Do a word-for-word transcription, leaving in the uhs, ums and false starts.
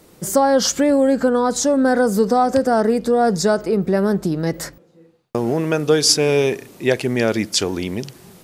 Sa e shprehur i kënaqur me rezultatet arritura gjatë implementimit. Unë mendoj se ja kemi arrit qëllimin.